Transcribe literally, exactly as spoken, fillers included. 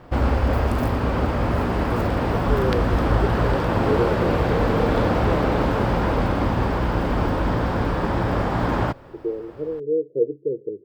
지금 하는 게 저급증